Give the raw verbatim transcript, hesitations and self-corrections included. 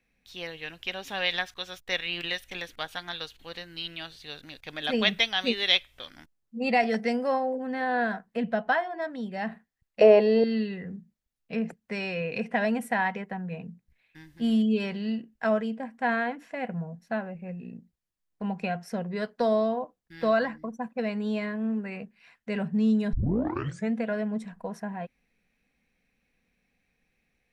quiero, yo no quiero saber las cosas terribles que les pasan a los pobres niños, Dios mío, que me la Sí, cuenten a mí sí. directo, ¿no? Mira, yo tengo una, el papá de una amiga, él, este, estaba en esa área también. Ujú. Y él ahorita está enfermo, ¿sabes? Él como que absorbió todo, todas las Ujú. cosas que venían de, de los niños. Se enteró de muchas cosas ahí.